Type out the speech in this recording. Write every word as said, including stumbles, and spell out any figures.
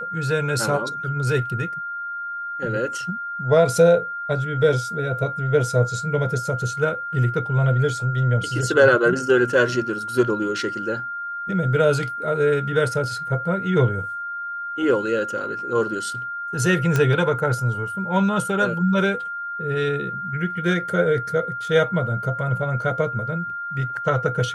Üzerine Tamam. salçalarımızı ekledik. Evet. Varsa acı biber veya tatlı biber salçasını domates salçasıyla birlikte kullanabilirsin. Bilmiyorum size İkisi şey. beraber biz de öyle tercih ediyoruz. Güzel oluyor o şekilde. Değil mi? Birazcık e, biber salçası katmak iyi oluyor. İyi oluyor, evet abi. Doğru diyorsun. Zevkinize göre bakarsınız dostum. Ondan sonra Evet. bunları e, düdüklüde ka- ka- şey yapmadan, kapağını falan kapatmadan bir tahta kaşık